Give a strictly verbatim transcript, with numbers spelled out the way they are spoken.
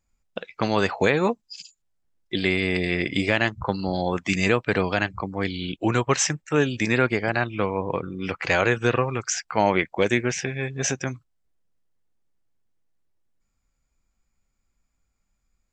como de juego y, le, y ganan como dinero, pero ganan como el uno por ciento del dinero que ganan los, los creadores de Roblox. Como bien cuático ese, ese tema.